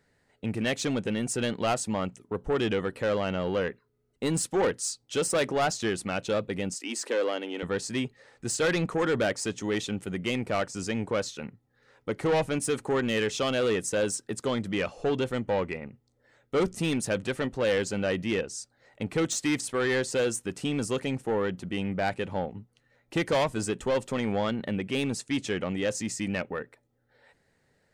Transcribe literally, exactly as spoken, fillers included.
in connection with an incident last month reported over Carolina Alert. In sports, just like last year's matchup against East Carolina University, the starting quarterback situation for the Gamecocks is in question. But co-offensive coordinator Sean Elliott says it's going to be a whole different ballgame. Both teams have different players and ideas, and Coach Steve Spurrier says the team is looking forward to being back at home. Kickoff is at twelve twenty-one, and the game is featured on the S E C Network.